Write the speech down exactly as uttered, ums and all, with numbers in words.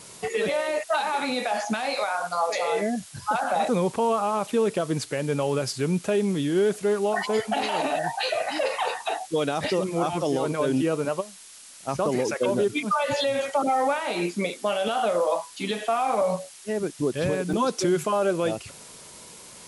Yeah, it's like having your best mate around all the time. Yeah. I don't know, Paul. I feel like I've been spending all this Zoom time with you throughout lockdown. Going after, after lockdown here than ever. After lockdown, do you guys live far away from one another, or do you live far? Or? Yeah, but what, uh, not too far. Like,